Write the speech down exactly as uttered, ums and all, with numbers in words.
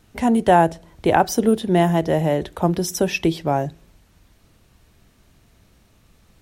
Kandidat die absolute Mehrheit erhält, kommt es zur Stichwahl.